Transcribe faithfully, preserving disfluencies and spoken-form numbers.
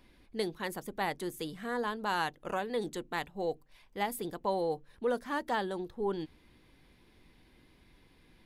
หนึ่งพันสามสิบแปดจุดสี่ห้า ล้านบาทร้อยละ หนึ่งจุดแปดหก และสิงคโปร์มูลค่าการลงทุน